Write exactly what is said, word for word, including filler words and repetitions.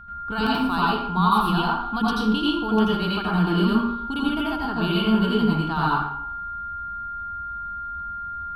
Crime fight, mafia மற்றும் king போன்ற திரைப்படங்களிலும் குறிப்பிடத்தக்க வேடங்களில் நடித்தார்.